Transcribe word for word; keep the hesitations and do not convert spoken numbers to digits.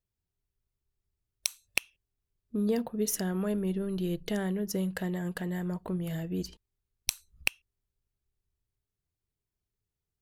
nnya kubisaamu emirundi etaano zenkanankana amakumi abiri.